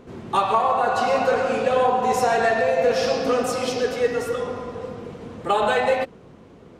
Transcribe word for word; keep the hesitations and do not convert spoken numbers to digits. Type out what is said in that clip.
A ka ata tjetër i lam disa elemente shumë të rëndësishme të jetës tonë. Prandaj ne